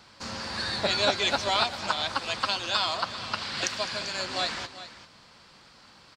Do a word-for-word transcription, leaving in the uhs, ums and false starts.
And then I get a craft knife and I cut it out. It's like I'm gonna like.